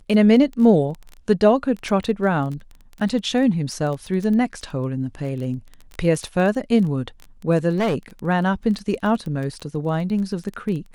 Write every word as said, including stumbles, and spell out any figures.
In a minute more, the dog had trotted round and had shown himself through the next hole in the paling, pierced further inward, where the lake ran up into the outermost of the windings of the creek.